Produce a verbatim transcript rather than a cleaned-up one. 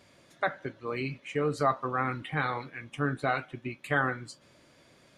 Unexpectedly shows up around town and turns out to be Karen's